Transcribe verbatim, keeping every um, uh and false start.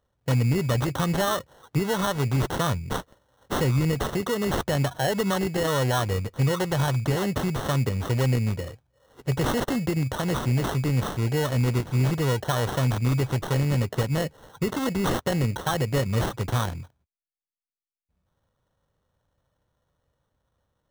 When the new budget comes out, we will have reduced funds. So units frequently spend all the money they are allotted in order to have guaranteed funding for when they need it. If the system didn't punish units for being frugal and made it easy to acquire funds needed for training and equipment, we could reduce spending quite a bit most of the time.